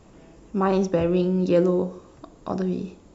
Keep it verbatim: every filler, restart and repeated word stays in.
mine is wearing yellow all the way